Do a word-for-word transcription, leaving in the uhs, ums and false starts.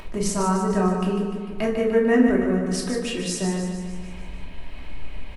They saw the donkey, and they remembered what the scripture said.